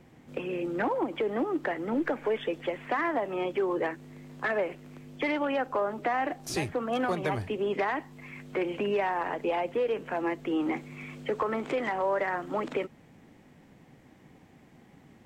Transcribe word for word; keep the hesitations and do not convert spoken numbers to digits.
Eh, no, yo nunca, nunca fue rechazada mi ayuda. A ver, yo le voy a contar sí, más o menos cuénteme. Mi actividad del día de ayer en Famatina. Yo comencé en la hora muy temprana.